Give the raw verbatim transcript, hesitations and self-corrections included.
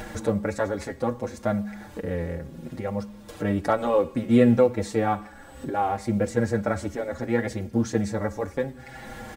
Estas empresas del sector pues están, eh, digamos, predicando, pidiendo que sea las inversiones en transición energética que se impulsen y se refuercen